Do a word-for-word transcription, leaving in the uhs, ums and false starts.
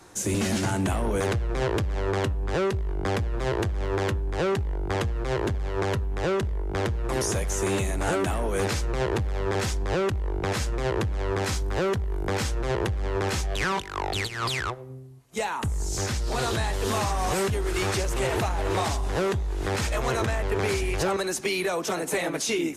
See, and I know it. I'm sexy and I know it. Yeah, when I'm at the mall, security just can't fight them all. And when I'm at the beach, I'm in a Speedo trying to tan my cheeks.